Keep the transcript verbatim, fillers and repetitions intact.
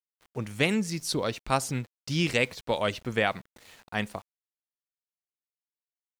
und wenn sie zu euch passen, direkt bei euch bewerben. Einfach